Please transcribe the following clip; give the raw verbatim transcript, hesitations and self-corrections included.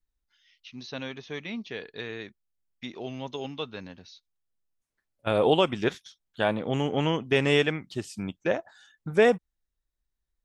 Şimdi sen öyle söyleyince e, bir onunla da onu da deneriz. Ee, olabilir. Yani onu onu deneyelim kesinlikle. Ve